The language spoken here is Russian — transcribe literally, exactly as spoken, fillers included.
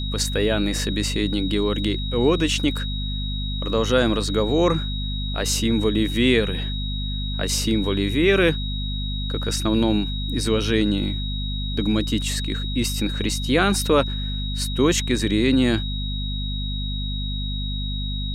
постоянный собеседник Георгий Лодочник. Продолжаем разговор о символе веры. О символе веры, как основном изложении догматических истин христианства с точки зрения